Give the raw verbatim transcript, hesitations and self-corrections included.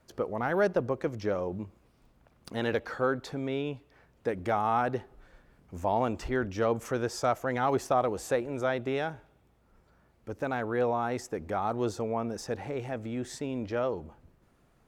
But when I read the book of Job, and it occurred to me that God volunteered Job for this suffering, I always thought it was Satan's idea. But then I realized that God was the one that said, hey, have you seen Job?